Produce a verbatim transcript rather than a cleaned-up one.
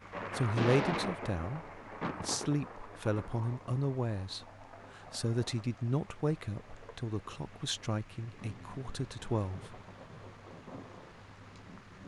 So he laid himself down, and sleep fell upon him unawares, so that he did not wake up till the clock was striking a quarter to twelve.